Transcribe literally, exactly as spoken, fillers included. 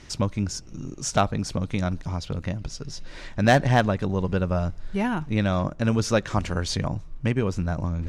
smoking, stopping smoking on hospital campuses, and that had like a little bit of a yeah, you know, and it was like controversial. Maybe it wasn't that long ago.